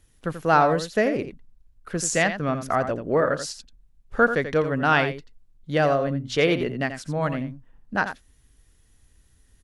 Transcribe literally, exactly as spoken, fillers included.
for flowers fade. Chrysanthemums are the worst. Perfect overnight, yellow and jaded next morning. Not